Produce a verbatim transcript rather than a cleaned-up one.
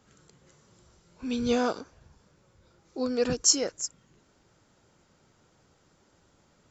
у меня умер отец